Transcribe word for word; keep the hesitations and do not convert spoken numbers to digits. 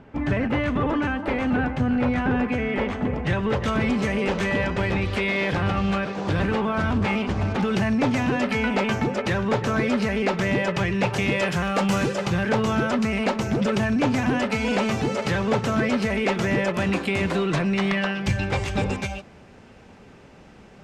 दे देबो ना के ना दुनिया गे जब तो जइबे बन के हमर घरवा में दुल्हनिया गे जब तो जइबे बन के हमर घरवा में दुल्हनिया गे जब तो जइबे बन के दुल्हनिया।